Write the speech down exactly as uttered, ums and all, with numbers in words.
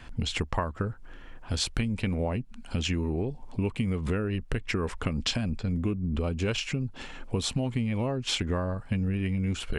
Mister Parker has pink and white, as usual, looking the very picture of content and good digestion, was smoking a large cigar and reading a newspaper.